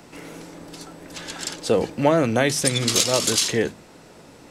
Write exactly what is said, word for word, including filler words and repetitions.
So one of the nice things about this kit